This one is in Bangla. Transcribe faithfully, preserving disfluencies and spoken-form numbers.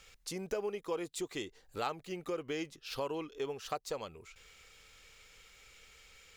চিন্তামণি করের চোখে রামকিঙ্কর বেইজ সরল এবং সাচ্চা মানুষ।